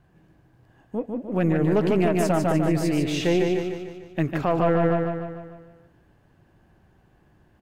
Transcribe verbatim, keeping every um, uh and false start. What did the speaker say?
When you're looking at something, you see shape and color